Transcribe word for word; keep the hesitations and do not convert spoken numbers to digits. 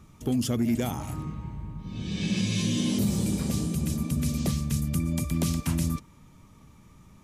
Responsabilidad.